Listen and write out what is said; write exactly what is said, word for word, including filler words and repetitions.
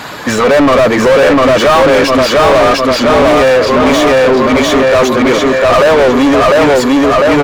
Izvanredno radi, izvanredno radi, žao je što žao, što što nije, što nije, kao što je bilo. Ali evo, vidio, evo, vidio,